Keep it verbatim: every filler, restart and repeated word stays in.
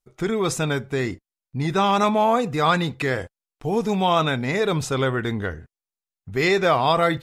திருவசனத்தை நிதானமாய் தியானிக்க போதுமான நேரம் செலவிடுங்கள். வேத ஆராய்ச்சி